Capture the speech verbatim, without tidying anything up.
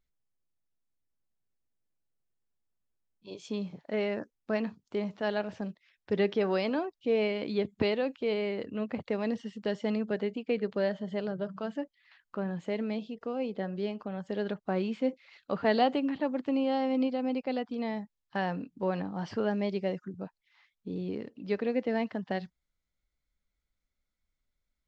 Y sí, eh, bueno, tienes toda la razón. Pero qué bueno que, y espero que nunca estemos en esa situación hipotética y tú puedas hacer las dos cosas, conocer México y también conocer otros países. Ojalá tengas la oportunidad de venir a América Latina, a, bueno, a Sudamérica, disculpa. Y yo creo que te va a encantar.